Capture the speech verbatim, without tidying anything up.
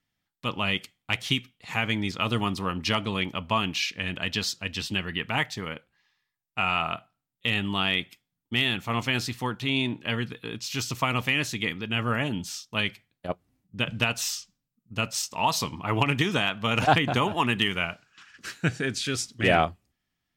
but like I keep having these other ones where I'm juggling a bunch and I just I just never get back to it. Uh, and like, man, Final Fantasy fourteen, everything, it's just a Final Fantasy game that never ends. Like yep. that that's that's awesome. I want to do that, but I don't want to do that. It's just man. Yeah.